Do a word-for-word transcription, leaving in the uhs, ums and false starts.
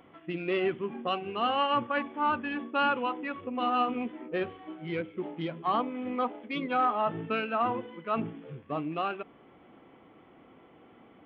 Chinesen stannar bei Kadisar und jetzt Mann, es ihr schub die an, auf Svinja Atzel aus, ganz Sanal.